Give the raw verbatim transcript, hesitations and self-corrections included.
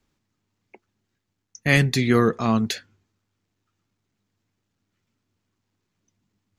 And your aunt.